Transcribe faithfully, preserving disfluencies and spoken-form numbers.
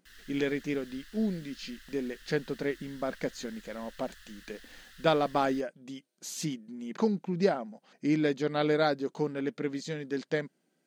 il ritiro di undici delle centotré imbarcazioni che erano partite dalla baia di Sydney. Concludiamo il giornale radio con le previsioni del tempo